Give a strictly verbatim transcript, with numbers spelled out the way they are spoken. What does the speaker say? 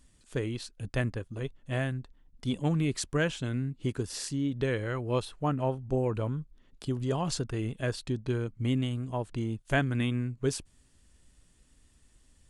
face attentively, and the only expression he could see there was one of boredom, curiosity as to the meaning of the feminine whisper.